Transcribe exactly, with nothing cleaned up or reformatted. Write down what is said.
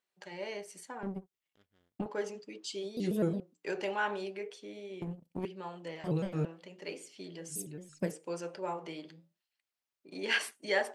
acontece, sabe. Uhum. Uma coisa intuitiva. Eu tenho uma amiga que o irmão dela tem três filhas, com a esposa atual dele. E as e as